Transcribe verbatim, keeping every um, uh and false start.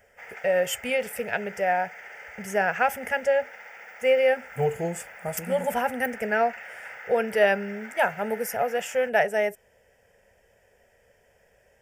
äh, Spiel. Das fing an mit der mit dieser Hafenkante-Serie. Notruf, Hafenkante. Notruf, Hafenkante, genau. Und ähm, ja, Hamburg ist ja auch sehr schön. Da ist er jetzt